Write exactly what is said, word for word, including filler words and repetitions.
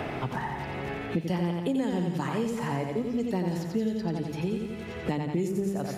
Aber mit deiner inneren Weisheit und mit deiner Spiritualität dein Business aufs